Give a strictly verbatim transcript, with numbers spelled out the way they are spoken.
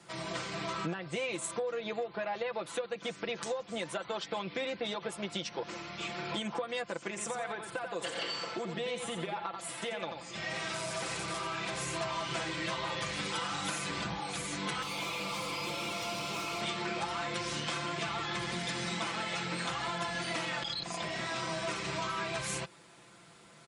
Надеюсь, скоро его королева все-таки прихлопнет за то, что он тырит ее косметичку. Имхометр присваивает статус «Убей себя об стену».